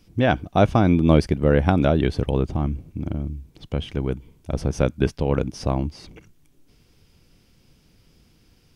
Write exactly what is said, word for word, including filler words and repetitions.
yeah, I find the noise gate very handy. I use it all the time, uh, especially with, as I said, distorted sounds.